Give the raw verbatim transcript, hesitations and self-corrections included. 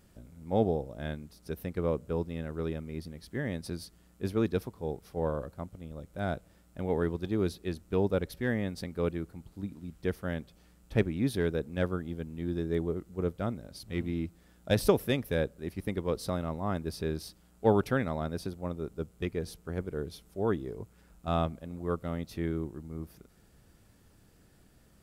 and mobile, and to think about building a really amazing experience is is really difficult for a company like that. And what we're able to do is is build that experience and go to a completely different type of user that never even knew that they would would have done this. Mm-hmm. Maybe I still think that if you think about selling online, this is or returning online, this is one of the, the biggest prohibitors for you. Um, and we're going to remove